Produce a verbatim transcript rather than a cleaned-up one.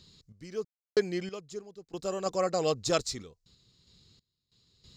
বিরোধীদের নির্লজ্জের মতো প্রতারণা করাটা লজ্জার ছিল।